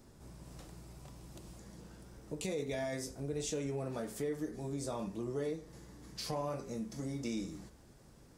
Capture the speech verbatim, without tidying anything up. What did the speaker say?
Okay guys, I'm going to show you one of my favorite movies on Blu-ray, Tron in three D.